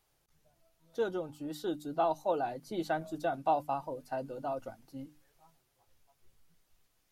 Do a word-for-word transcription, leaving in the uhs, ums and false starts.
这种局势直到后来稷山之战爆发后才得到转机。